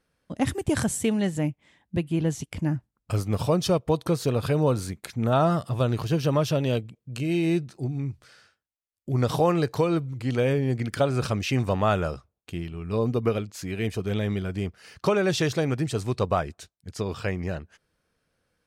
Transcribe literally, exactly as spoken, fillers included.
איך מתייחסים לזה בגיל הזקנה? אז נכון שהפודקאסט שלכם הוא על זקנה, אבל אני חושב שמה שאני אגיד, הוא, הוא נכון לכל גילאי, נקרא לזה חמישים ומעלה, כאילו, לא מדבר על צעירים שעוד אין להם ילדים. כל אלה שיש להם ילדים שעזבו את הבית, לצורך העניין.